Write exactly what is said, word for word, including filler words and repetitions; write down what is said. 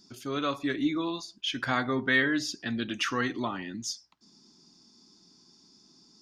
the Philadelphia Eagles, Chicago Bears, and the Detroit Lions.